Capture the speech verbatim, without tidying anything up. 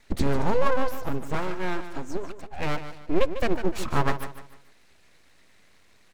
Die Romulus und Sarah versucht er mit dem Hubschrauber zu